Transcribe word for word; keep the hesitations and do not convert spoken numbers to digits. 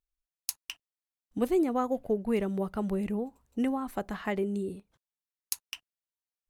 Mũthenya wa gũkũngũĩra mwaka mwerũ nĩ wa bata harĩ niĩ.